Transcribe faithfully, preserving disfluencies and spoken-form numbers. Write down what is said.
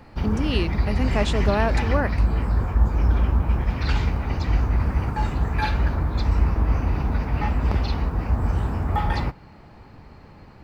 Indeed, I think I shall go out to work.